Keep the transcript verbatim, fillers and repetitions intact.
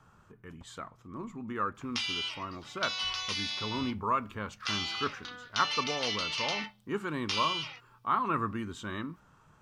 Eddie South. And those will be our tunes for this final set of these Kaloni broadcast transcriptions. At the ball, that's all. If it ain't love, I'll never be the same.